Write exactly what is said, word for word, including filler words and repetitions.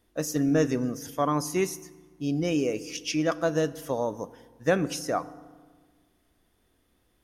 Aselmad-iw n tefransist yenna-ak kečč ilaq ad d-teffɣeḍ d ameksa.